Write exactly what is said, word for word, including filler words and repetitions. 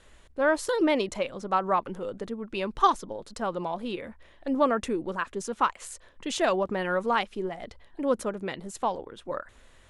There are so many tales about Robin Hood that it would be impossible to tell them all here, and one or two will have to suffice, to show what manner of life he led, and what sort of men his followers were.